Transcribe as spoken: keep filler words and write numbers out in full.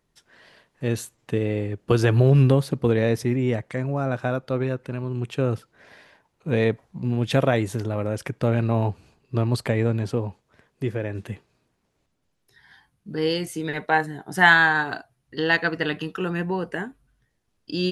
este, pues de mundo, se podría decir, y acá en Guadalajara todavía tenemos muchos, eh, muchas raíces, la verdad es que todavía no, no hemos caído en eso diferente. Ve, sí me pasa. O sea, la capital aquí en Colombia es Bogotá.